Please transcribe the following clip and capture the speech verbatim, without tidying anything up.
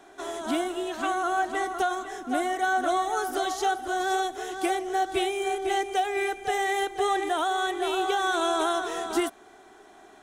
यही हाल था मेरा रोज शब के नबी ने दर पे बुला लिया।